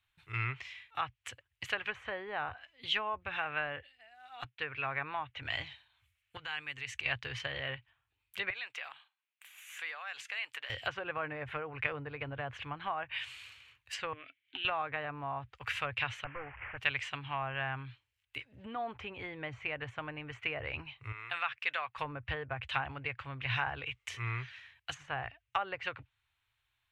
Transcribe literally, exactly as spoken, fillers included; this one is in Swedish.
Mm. Att istället för att säga, jag behöver att du lagar mat till mig. Och därmed riskerar att du säger, det vill inte jag. För jag älskar inte dig. Alltså, eller vad det nu är för olika underliggande rädslor man har. Så lagar jag mat och för kassabok. För att jag liksom har... Um, det, någonting i mig ser det som en investering. Mm. En vacker dag kommer payback time och det kommer bli härligt. Mm. Alltså så här, Alex och